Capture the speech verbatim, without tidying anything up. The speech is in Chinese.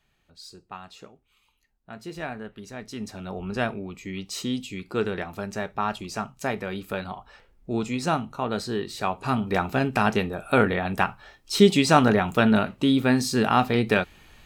十八球。那接下来的比赛进程呢，我们在五局、七局各得两分，在八局上再得一分齁。五局上靠的是小胖两分打点的二垒安打，七局上的两分呢，第一分是阿飞的